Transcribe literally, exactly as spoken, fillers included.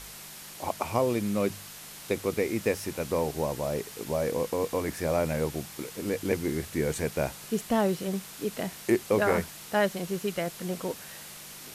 hallinnoitteko te itse sitä touhua vai, vai oliko siellä aina joku le- levyyhtiö setä? Siis täysin itse. Okei. Okay. Täysin siis itse, että niinku